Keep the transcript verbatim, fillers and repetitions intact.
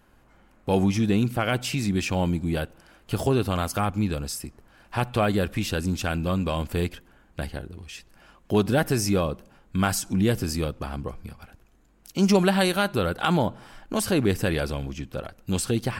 با وجود این فقط چیزی به شما میگوید که خودتان از قبل میدانستید، حتی اگر پیش از این چندان به آن فکر نکرده باشید. قدرت زیاد مسئولیت زیاد به همراه می آورد. این جمله حقیقت دارد، اما نسخه بهتری از آن وجود دارد. نسخه‌ای که